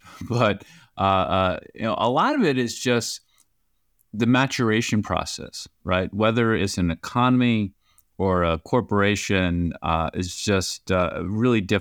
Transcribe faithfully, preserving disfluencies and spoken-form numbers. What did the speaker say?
but uh, uh, you know, a lot of it is just the maturation process, right? Whether it's an economy or a corporation, uh, is just uh, really